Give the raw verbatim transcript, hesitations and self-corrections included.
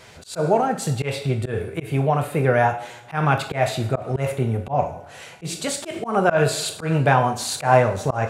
So what I'd suggest you do if you want to figure out how much gas you've got left in your bottle is just get one of those spring balance scales like